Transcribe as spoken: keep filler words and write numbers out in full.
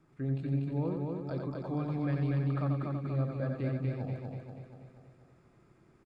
Drinking gold, I could call him and he would come pick me up and take me home.